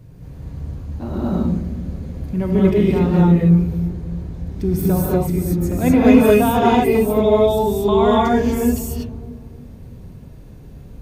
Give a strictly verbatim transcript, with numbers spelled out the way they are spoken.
Um, you know, really get down and do selfies with it. So anyway, that is the world's largest